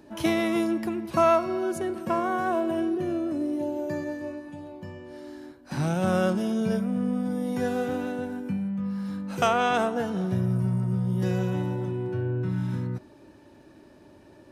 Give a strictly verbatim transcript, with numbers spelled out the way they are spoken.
King composing hallelujah, hallelujah, hallelujah.